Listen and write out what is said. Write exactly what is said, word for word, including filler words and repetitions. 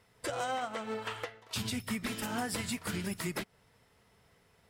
Çiçek gibi tazecik kıymetli bir